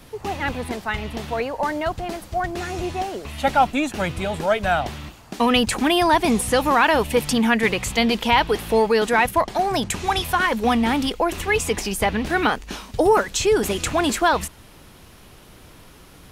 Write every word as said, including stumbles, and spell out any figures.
two point nine percent financing for you or no payments for ninety days. Check out these great deals right now. Own a twenty eleven Silverado fifteen hundred extended cab with four-wheel drive for only twenty-five thousand one hundred ninety dollars or three hundred sixty-seven dollars per month. Or choose a twenty twelve